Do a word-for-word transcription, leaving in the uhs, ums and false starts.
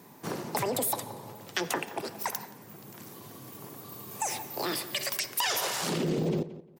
for you to sit and talk with me. Yes.